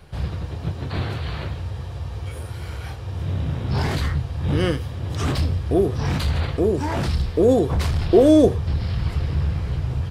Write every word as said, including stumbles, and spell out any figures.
Mm. Ooh. Ooh. Ooh. Ooh.